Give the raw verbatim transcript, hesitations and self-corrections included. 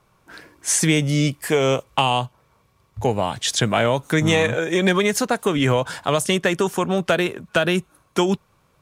Svědík a Kováč třeba, jo, klidně, hmm. nebo něco takového. A vlastně i tady tou formou, tady, tady tou